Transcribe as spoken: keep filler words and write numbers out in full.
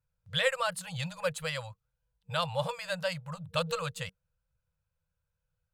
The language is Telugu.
బ్లేడ్ మార్చడం ఎందుకు మర్చిపోయావు? నా మొహం మీదంతా ఇప్పుడు దద్దులు వచ్చాయి.